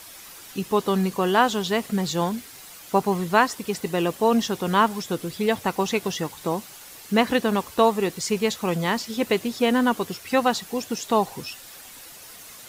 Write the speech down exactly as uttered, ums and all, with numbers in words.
υπό τον Νικολά Ζωζέφ Μεζόν, που αποβιβάστηκε στην Πελοπόννησο τον Αύγουστο του χίλια οκτακόσια είκοσι οκτώ, μέχρι τον Οκτώβριο της ίδιας χρονιάς είχε πετύχει έναν από τους πιο βασικούς τους στόχους.